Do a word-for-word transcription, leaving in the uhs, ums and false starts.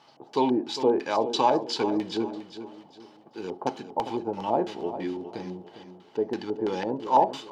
Slowly stay outside, so you just uh, cut it off with a knife, or you can take it with your hand off.